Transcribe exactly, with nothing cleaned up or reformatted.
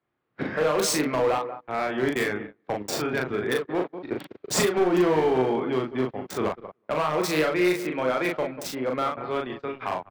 很有羡慕啦，啊，有一點諷刺這樣子，羨慕又又又諷刺吧。咁啊，好似有啲羨慕，有啲諷刺咁樣。他說你真好。